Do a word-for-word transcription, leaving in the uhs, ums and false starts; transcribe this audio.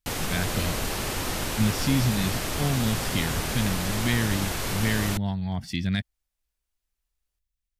back up. And the season is almost here. It's been a very, very long off season. I